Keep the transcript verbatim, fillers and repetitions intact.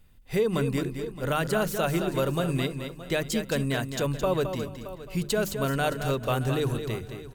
हे मंदिर राजा साहिल वर्मनने त्याची कन्या चंपावती हिच्या स्मरणार्थ बांधले होते.